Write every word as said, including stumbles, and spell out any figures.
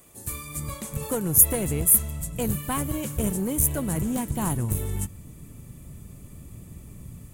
Con ustedes, el Padre Ernesto María Caro.